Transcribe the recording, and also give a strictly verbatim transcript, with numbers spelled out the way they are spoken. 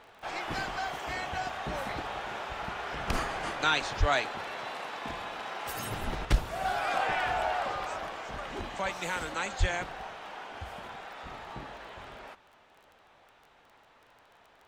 Nice strike. Fighting behind a nice jab.